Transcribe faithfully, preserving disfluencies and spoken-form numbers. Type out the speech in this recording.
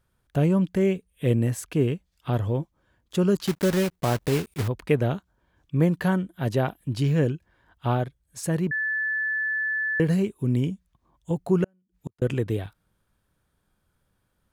ᱛᱟᱭᱚᱢᱛᱮ N S K ᱟᱨᱦᱚᱸ ᱪᱚᱞᱚᱛᱪᱤᱛᱟᱹᱨ ᱨᱮ ᱯᱟᱴᱷ ᱮ ᱮᱦᱚᱵ ᱠᱮᱫᱟ, ᱢᱮᱱᱠᱷᱟᱱ ᱟᱡᱟᱜ ᱡᱤᱦᱟᱹᱞ ᱟᱨ ᱥᱟᱹᱨᱤᱵᱟᱹᱛᱤ ᱞᱟᱹᱲᱦᱟᱹᱭ ᱩᱱᱤ ᱚᱠᱩᱞᱟᱱ ᱩᱛᱟᱹᱨ ᱞᱮᱫᱮᱭᱟ ᱾